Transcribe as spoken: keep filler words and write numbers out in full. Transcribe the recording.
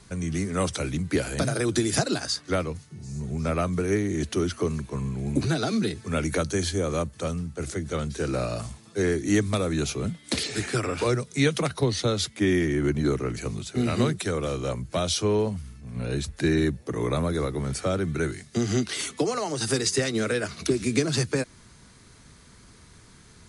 No, están limpias, ¿eh? Para reutilizarlas. Claro, un alambre, esto es con, con un... ¿Un alambre? Un alicate, se adaptan perfectamente a la... Eh, y es maravilloso, ¿eh? Qué horror. Bueno, y otras cosas que he venido realizando este verano uh-huh. y que ahora dan paso a este programa que va a comenzar en breve. Uh-huh. ¿Cómo lo vamos a hacer este año, Herrera? ¿Qué, qué, qué nos espera?